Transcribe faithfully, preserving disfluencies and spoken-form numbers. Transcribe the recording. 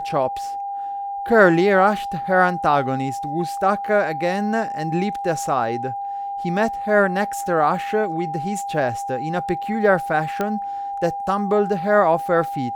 chops. Curly rushed her antagonist, who stuck again and leaped aside. He met her next rush with his chest, in a peculiar fashion that tumbled her off her feet.